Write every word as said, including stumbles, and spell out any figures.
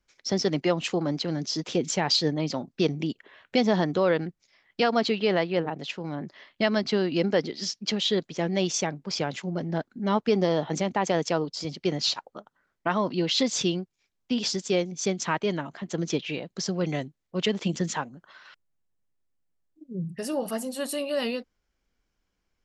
甚至你不用出门就能知天下事的那种便利，变成很多人要么就越来越懒得出门，要么就原本就是就是比较内向，不喜欢出门的，然后变得很像大家的交流之间就变得少了，然后有事情第一时间先查电脑看怎么解决，不是问人，我觉得挺正常的。嗯，可是我发现就是最近越来越